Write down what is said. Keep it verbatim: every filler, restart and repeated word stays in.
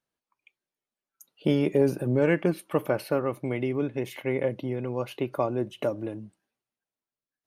He is Emeritus Professor of Medieval History at University College Dublin.